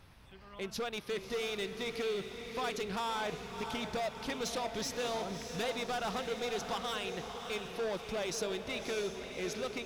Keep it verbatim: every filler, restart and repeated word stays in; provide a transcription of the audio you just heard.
In twenty fifteen, Ndiku fighting hard to keep up. Kimusop is still maybe about one hundred meters behind in fourth place, so Ndiku is looking